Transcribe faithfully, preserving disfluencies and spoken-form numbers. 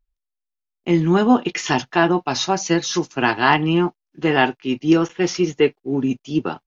El nuevo exarcado pasó a ser sufragáneo de la arquidiócesis de Curitiba.